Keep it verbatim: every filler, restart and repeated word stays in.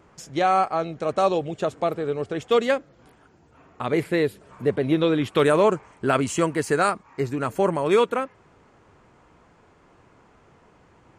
Ya han tratado muchas partes de nuestra historia. A veces, dependiendo del historiador, la visión que se da es de una forma o de otra.